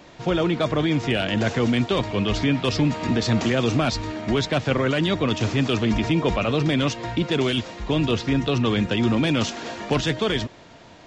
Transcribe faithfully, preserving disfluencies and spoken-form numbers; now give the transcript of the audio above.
Fue la única provincia en la que aumentó, con doscientos uno desempleados más. Huesca cerró el año con ochocientos veinticinco parados menos y Teruel con doscientos noventa y uno menos. Por sectores...